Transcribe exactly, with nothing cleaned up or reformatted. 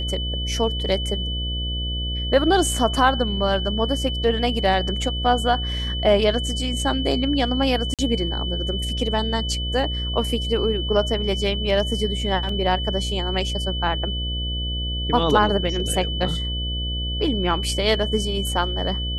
üretirdim. Şort üretirdim. Ve bunları satardım bu arada. Moda sektörüne girerdim. Çok fazla e, yaratıcı insan değilim. Yanıma yaratıcı birini alırdım. Fikir benden çıktı. O fikri uygulatabileceğim yaratıcı düşünen bir arkadaşı yanıma işe sokardım. Patlardı benim sektör. Yanına? Bilmiyorum işte yaratıcı insanları.